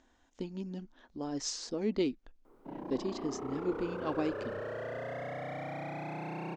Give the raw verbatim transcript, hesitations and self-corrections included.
thing in them lies so deep that it has never been awakened.